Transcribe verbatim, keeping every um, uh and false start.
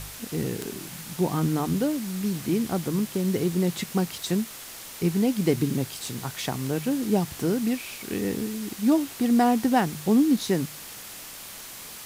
e, bu anlamda bildiğin adamın kendi evine çıkmak için, evine gidebilmek için akşamları yaptığı bir e, yol, bir merdiven. Onun için